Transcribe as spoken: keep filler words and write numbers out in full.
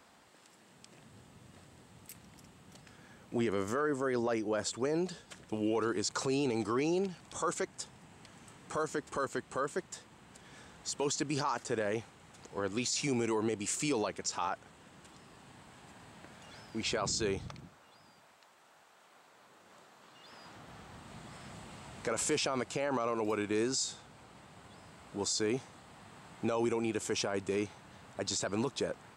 We have a very, very light west wind. The water is clean and green. Perfect. Perfect, perfect, perfect. Supposed to be hot today, or at least humid, or maybe feel like it's hot. We shall see. Got a fish on the camera. I don't know what it is. We'll see. No, we don't need a fish I D. I just haven't looked yet.